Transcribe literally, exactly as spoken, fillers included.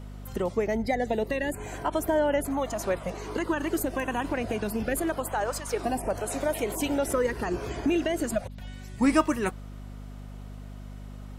Juegan ya las baloteras, apostadores, mucha suerte. Recuerde que usted puede ganar cuarenta y dos mil veces el apostado si acierta las cuatro cifras y el signo zodiacal. Mil veces lo... Juega por el